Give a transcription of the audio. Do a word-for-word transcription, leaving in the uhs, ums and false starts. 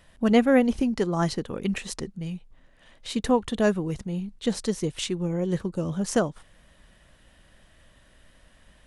Whenever anything delighted or interested me, she talked it over with me just as if she were a little girl herself.